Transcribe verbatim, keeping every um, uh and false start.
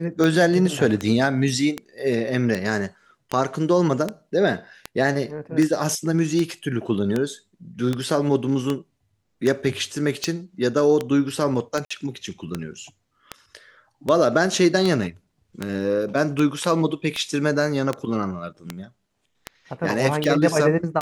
özelliğini Değil mi? söyledin ya müziğin, e, Emre, yani farkında olmadan, değil mi? Yani Evet, evet. biz aslında müziği iki türlü kullanıyoruz. Duygusal modumuzun ya pekiştirmek için ya da o duygusal moddan çıkmak için kullanıyoruz. Valla ben şeyden yanayım. Ee, ben duygusal modu pekiştirmeden yana kullananlardanım ya. Ha tabii Yani o hangi elde efkarlıysam, ailelerimiz